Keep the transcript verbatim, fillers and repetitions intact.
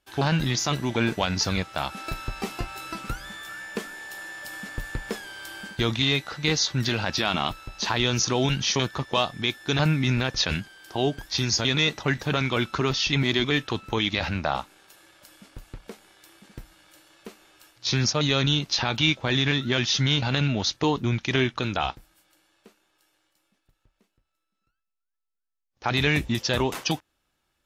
부한 일상 룩을 완성했다. 여기에 크게 손질하지 않아 자연스러운 숏컷과 매끈한 민낯은 더욱 진서연의 털털한 걸크러쉬 매력을 돋보이게 한다. 진서연이 자기 관리를 열심히 하는 모습도 눈길을 끈다. 다리를 일자로 쭉